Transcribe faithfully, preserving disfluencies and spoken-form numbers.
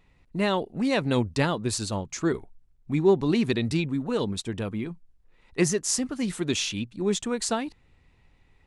Now, we have no doubt this is all true. We will believe it, indeed we will, Mister W. Is it sympathy for the sheep you wish to excite?